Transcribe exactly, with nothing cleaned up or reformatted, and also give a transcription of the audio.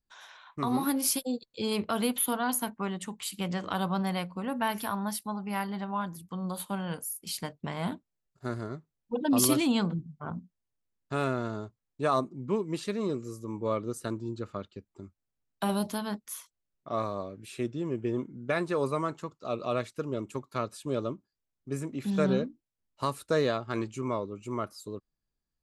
Hı Ama hı. hani şey e, arayıp sorarsak böyle çok kişi geleceğiz araba nereye koyuluyor? Belki anlaşmalı bir yerleri vardır. Bunu da sorarız işletmeye. Hı hı. Burada Michelin Anlaş. yıldızı. Ha. Ya an- bu Michelin yıldızlı mı bu arada? Sen deyince fark ettim. Evet, evet. Aa, bir şey değil mi? Benim bence o zaman çok ar- araştırmayalım, çok tartışmayalım. Bizim Hı hı. iftarı haftaya hani cuma olur, cumartesi olur.